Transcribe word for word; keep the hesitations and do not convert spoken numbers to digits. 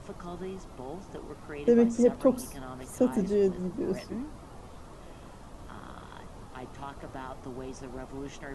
Demek ki hep çok satıcıya gidiyorsun.